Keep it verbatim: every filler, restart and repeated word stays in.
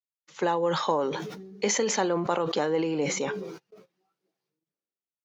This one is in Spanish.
Flower Hall es el salón parroquial de la iglesia.